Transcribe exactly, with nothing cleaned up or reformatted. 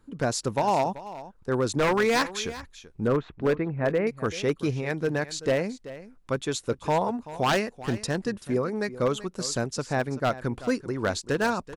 Best of all, there was no reaction, no splitting headache or shaky hand the next day, but just the calm, quiet, contented feeling that goes with the sense of having got completely rested up.